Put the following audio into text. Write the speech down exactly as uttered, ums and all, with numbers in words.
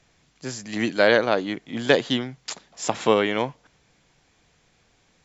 just leave it like that lah you you let him suffer you know